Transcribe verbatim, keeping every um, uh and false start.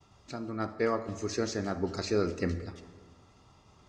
S'han donat peu a confusions en l'advocació del temple.